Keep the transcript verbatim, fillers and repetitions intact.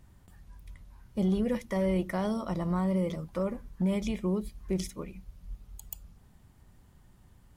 El libro está dedicado a la madre del autor, Nellie Ruth Pillsbury.